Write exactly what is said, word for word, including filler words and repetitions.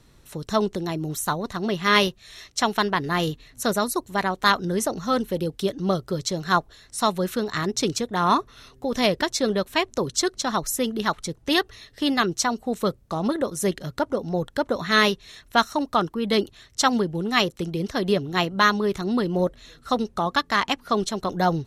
phổ thông từ ngày sáu tháng mười hai. Trong văn bản này, Sở Giáo dục và Đào tạo nới rộng hơn về điều kiện mở cửa trường học so với phương án trình trước đó. Cụ thể, các trường được phép tổ chức cho học sinh đi học trực tiếp khi nằm trong khu vực có mức độ dịch ở cấp độ một, cấp độ hai và không còn quy định trong mười bốn ngày tính đến thời điểm ngày ba mươi tháng mười một không có các ca ép không trong cộng đồng.